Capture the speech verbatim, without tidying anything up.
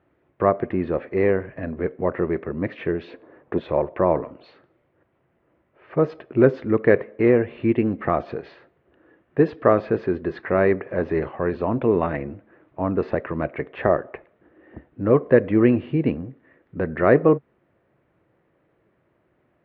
properties of air and water vapor mixtures to solve problems. First, let's look at air heating process. This process is described as a horizontal line on the psychrometric chart. Note that during heating, the dry bulb